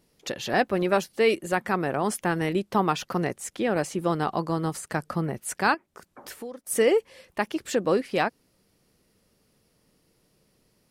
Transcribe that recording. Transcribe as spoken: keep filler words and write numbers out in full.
Szczerze, ponieważ tutaj za kamerą stanęli Tomasz Konecki oraz Iwona Ogonowska-Konecka, twórcy takich przebojów jak